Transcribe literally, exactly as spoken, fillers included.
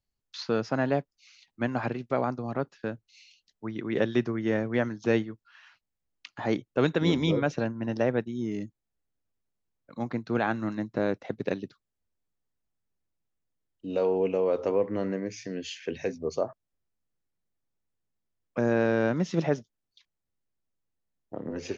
صانع لعب، بما انه حريف بقى وعنده مهارات ف- وي- ويقلده وي- ويعمل زيه حقيقي. طب انت مين مين بالظبط. مثلا من اللعيبه دي ممكن تقول عنه ان انت تحب تقلده؟ لو لو اعتبرنا ان ميسي مش في الحسبة، صح؟ آه ميسي في الحزب. ميسي